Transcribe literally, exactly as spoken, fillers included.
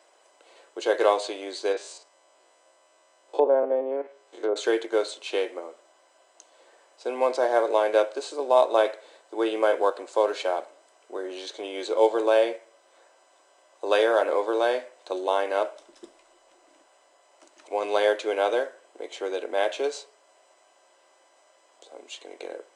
which I could also use this pull down menu to go straight to Ghosted Shade mode. So then once I have it lined up, this is a lot like the way you might work in Photoshop, where you're just going to use overlay, a layer on overlay to line up one layer to another, make sure that it matches. So I'm just going to get it